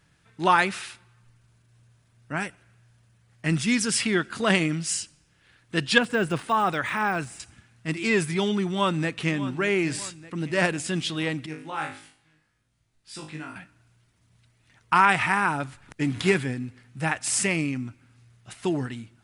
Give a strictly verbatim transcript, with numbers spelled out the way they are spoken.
life, right? And Jesus here claims that just as the Father has and is the only one that can raise from the dead, essentially, and give life, so can I. I have been given that same authority